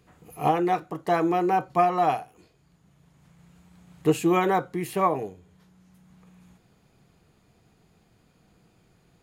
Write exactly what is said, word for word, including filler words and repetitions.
Anak pertama na pala. Terus dua na pisong.